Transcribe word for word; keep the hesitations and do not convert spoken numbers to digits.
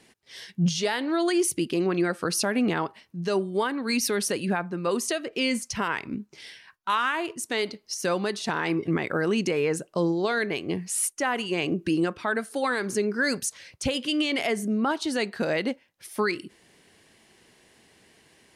Generally speaking, when you are first starting out, the one resource that you have the most of is time. I spent so much time in my early days learning, studying, being a part of forums and groups, taking in as much as I could free.